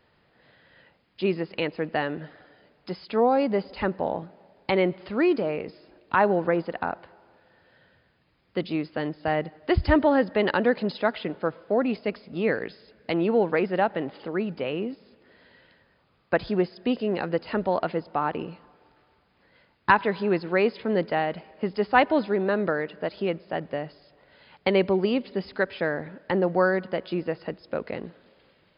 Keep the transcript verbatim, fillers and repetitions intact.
Jesus answered them, "Destroy this temple, and in three days I will raise it up." The Jews then said, "This temple has been under construction for forty-six years, and you will raise it up in three days?" But he was speaking of the temple of his body. After he was raised from the dead, his disciples remembered that he had said this, and they believed the scripture and the word that Jesus had spoken.